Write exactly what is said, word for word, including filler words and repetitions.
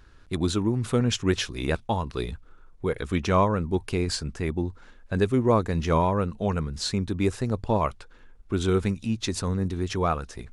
It was a room furnished richly yet oddly, where every jar and bookcase and table, and every rug and jar and ornament seemed to be a thing apart, preserving each its own individuality.